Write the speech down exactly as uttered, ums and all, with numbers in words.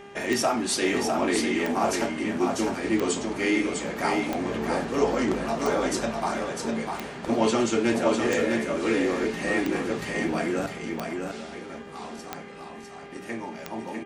喺三月四號，我哋夜晚七點半鐘喺呢個崇基嘅教堂嗰度咧，嗰度可以容納到一位七百，一位七百。咁我相信咧，就我相信咧，就如果你要去聽咧，就企位啦，企位啦。